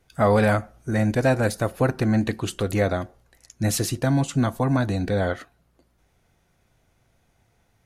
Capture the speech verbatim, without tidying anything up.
Ahora, la entrada está fuertemente custodiada. Necesitamos una forma de entrar.